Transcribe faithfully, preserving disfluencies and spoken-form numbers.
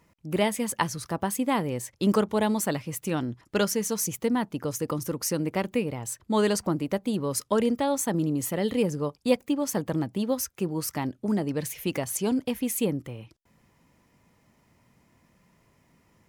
Gracias a sus capacidades, incorporamos a la gestión procesos sistemáticos de construcción de carteras, modelos cuantitativos orientados a minimizar el riesgo y activos alternativos que buscan una diversificación eficiente.